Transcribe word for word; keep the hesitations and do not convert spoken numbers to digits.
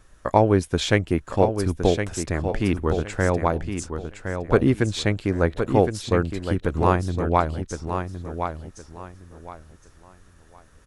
are always the Shanky colts who bolt to stampede where the trail widens. But even Shanky-legged colts learn to keep in line in the wild.